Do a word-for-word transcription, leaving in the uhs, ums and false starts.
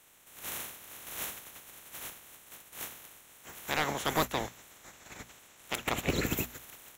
Ahora como se ha puesto el café.